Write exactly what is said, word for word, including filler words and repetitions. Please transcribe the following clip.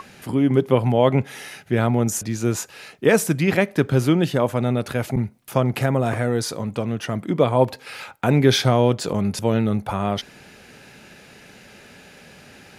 Früh Mittwochmorgen. Wir haben uns dieses erste direkte persönliche Aufeinandertreffen von Kamala Harris und Donald Trump überhaupt angeschaut und wollen ein paar